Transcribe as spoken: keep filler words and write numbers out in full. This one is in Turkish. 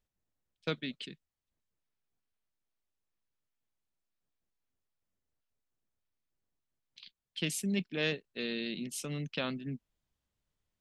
Tabii ki. Kesinlikle e, insanın kendini